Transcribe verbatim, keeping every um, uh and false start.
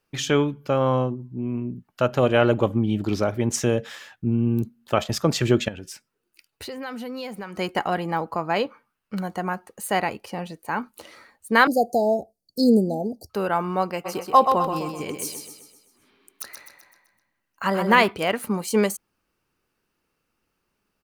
to ta teoria legła w mi w gruzach, więc właśnie skąd się wziął Księżyc? Przyznam, że nie znam tej teorii naukowej na temat sera i Księżyca. Znam za to inną, którą mogę ci opowiedzieć. Ale najpierw musimy